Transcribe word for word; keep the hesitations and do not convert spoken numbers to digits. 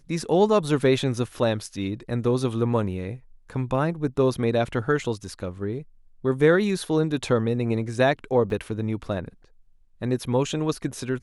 These old observations of Flamsteed and those of Lemonnier, combined with those made after Herschel's discovery, were very useful in determining an exact orbit for the new planet, and its motion was considered